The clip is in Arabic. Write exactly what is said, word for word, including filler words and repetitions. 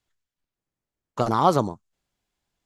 كان عظمه.